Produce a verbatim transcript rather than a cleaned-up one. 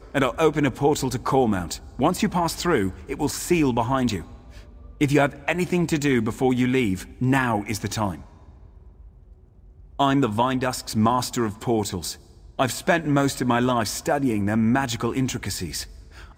and I'll open a portal to Coremount. Once you pass through, it will seal behind you. If you have anything to do before you leave, now is the time. I'm the Vindusk's Master of Portals. I've spent most of my life studying their magical intricacies.